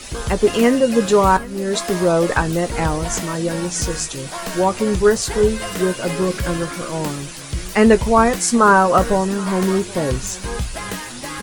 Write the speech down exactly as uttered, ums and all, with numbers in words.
At the end of the drive nearest the road I met Alice, my youngest sister, walking briskly with a book under her arm, and a quiet smile upon her homely face.